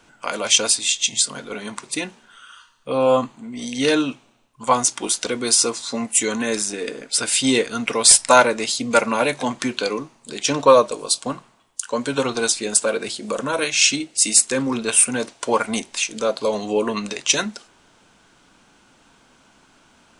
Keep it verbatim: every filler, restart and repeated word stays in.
hai la șase și cinci să mai dormim puțin. El, v-am spus, trebuie să funcționeze, să fie într-o stare de hibernare, computerul. Deci, încă o dată vă spun, computerul trebuie să fie în stare de hibernare și sistemul de sunet pornit și dat la un volum decent.